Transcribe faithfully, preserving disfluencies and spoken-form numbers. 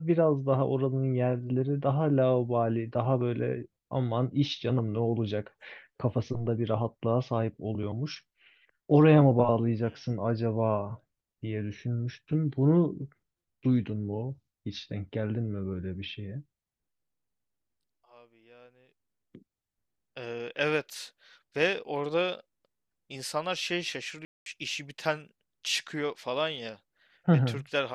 biraz daha oranın yerlileri daha laubali, daha böyle aman iş canım ne olacak kafasında bir rahatlığa sahip oluyormuş. Oraya mı bağlayacaksın acaba diye düşünmüştüm. Bunu duydun mu? Hiç denk geldin mi böyle bir şeye? Abi yani e, evet, ve orada insanlar şey şaşırıyor, işi biten çıkıyor falan ya, Hı ve hı. Türkler